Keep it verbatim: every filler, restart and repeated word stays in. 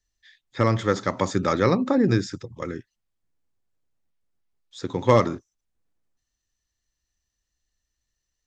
Se ela não tivesse capacidade, ela não estaria nesse trabalho aí. Você concorda?